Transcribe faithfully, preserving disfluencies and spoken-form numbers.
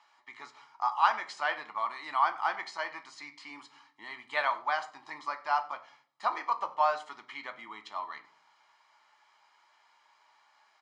because uh, I'm excited about it. You know, I'm, I'm excited to see teams, you know, maybe get out west and things like that. But tell me about the buzz for the P W H L right now.